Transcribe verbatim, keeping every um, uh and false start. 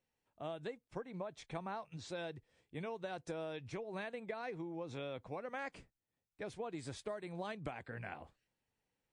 Uh, they've pretty much come out and said, you know, that uh, Joel Lanning guy who was a quarterback? Guess what? He's a starting linebacker now.